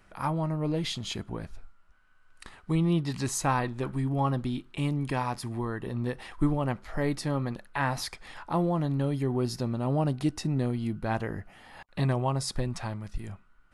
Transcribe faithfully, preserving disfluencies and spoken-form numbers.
I want a relationship with. We need to decide that we want to be in God's Word and that we want to pray to Him and ask, I want to know your wisdom and I want to get to know you better and I want to spend time with you.